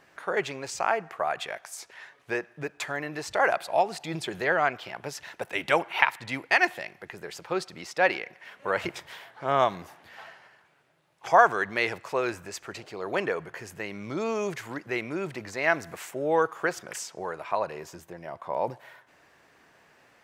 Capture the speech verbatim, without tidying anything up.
encouraging the side projects that, that turn into startups. All the students are there on campus, but they don't have to do anything because they're supposed to be studying, right? Um, Harvard may have closed this particular window because they moved, they moved exams before Christmas, or the holidays as they're now called,